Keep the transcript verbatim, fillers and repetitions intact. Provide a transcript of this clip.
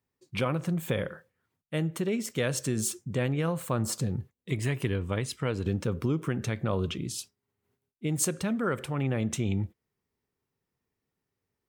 Jonathan Fair. And today's guest is Danielle Funston, Executive Vice President of Blueprint Technologies. In September of twenty nineteen,